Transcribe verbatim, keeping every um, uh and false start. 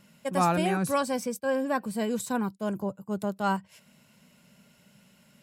Ja tässä fail-prosessissa toi on hyvä, kun sä just sanot tuon, kun, kun tota,